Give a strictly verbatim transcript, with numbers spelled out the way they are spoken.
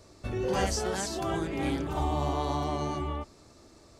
Bless us one and all.